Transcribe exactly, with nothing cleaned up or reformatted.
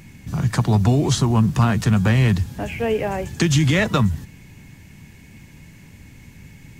A couple of bolts that weren't packed in a bed. That's right, aye. Did you get them?